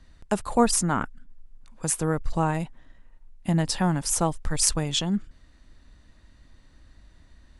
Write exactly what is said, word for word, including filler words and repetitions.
"Of course not," was the reply, in a tone of self-persuasion.